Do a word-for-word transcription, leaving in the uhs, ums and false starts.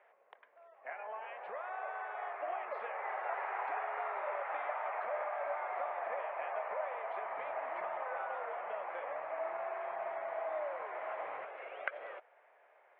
And a line drive wins it. The Alcora walk-off hit, and the Braves have beaten Colorado one nothing.